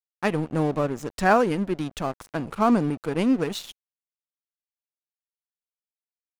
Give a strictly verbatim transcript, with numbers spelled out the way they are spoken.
I don't know about his Italian, but he talks uncommonly good English."